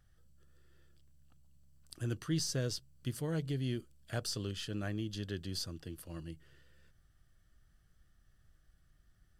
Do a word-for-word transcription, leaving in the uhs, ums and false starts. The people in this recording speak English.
And the priest says, before I give you absolution, I need you to do something for me.